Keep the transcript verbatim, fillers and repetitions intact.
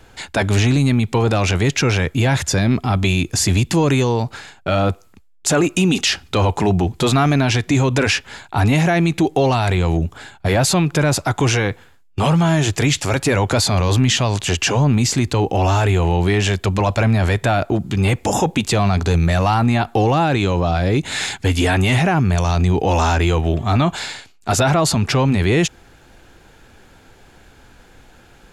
tak v Žiline mi povedal, že vieš čo, že ja chcem, aby si vytvoril uh, celý imič toho klubu. To znamená, že ty ho drž a nehraj mi tú Oláriovú. A ja som teraz akože normálne, že tri štvrte roka som rozmýšľal, že čo on myslí tou Oláriovou. Vieš, že to bola pre mňa veta nepochopiteľná, kto je Melania Oláriová, hej. Veď ja nehrám Melániu Oláriovú, áno. A zahral som Čo mne vieš?